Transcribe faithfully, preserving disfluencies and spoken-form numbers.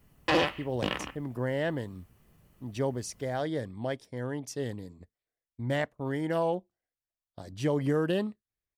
people like Tim Graham and, and Joe Biscaglia and Mike Harrington and Matt Perino, uh, Joe Yerdon.